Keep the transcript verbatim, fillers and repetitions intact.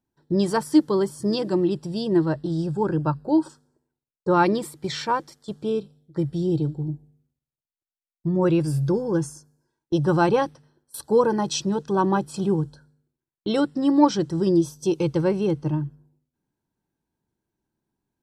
не засыпалась снегом Литвинова и его рыбаков, то они спешат теперь к берегу. Море вздулось, и, говорят, скоро начнет ломать лед. Лед не может вынести этого ветра.